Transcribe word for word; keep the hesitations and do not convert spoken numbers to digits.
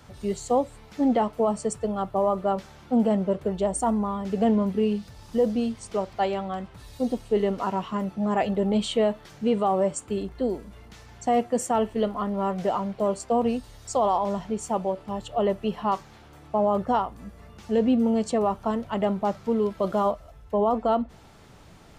Yusuf mendakwa setengah pawagam enggan bekerja sama dengan memberi lebih slot tayangan untuk filem arahan pengarah Indonesia Viva Westi itu. Saya kesal filem Anwar The Untold Story seolah-olah disabotaj oleh pihak pawagam. Lebih mengecewakan, ada empat puluh pegawai pawagam